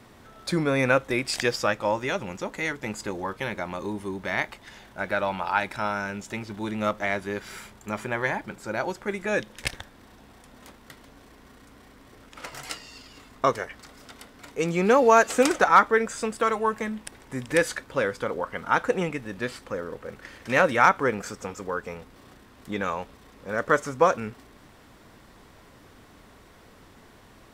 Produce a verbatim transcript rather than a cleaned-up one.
two million updates just like all the other ones. Okay, everything's still working. I got my Uvu back. I got all my icons. Things are booting up as if nothing ever happened. So that was pretty good. Okay. And you know what? As soon as the operating system started working, the disc player started working. I couldn't even get the disc player open. Now the operating system's working. You know. And I pressed this button.